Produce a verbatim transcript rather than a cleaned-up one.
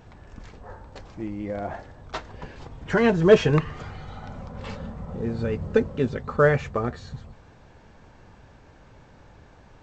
The uh, transmission is, I think, is a crash box.